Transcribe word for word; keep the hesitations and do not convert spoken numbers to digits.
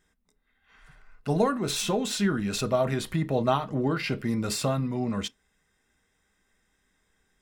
The Lord was so serious about his people not worshiping the sun, moon, or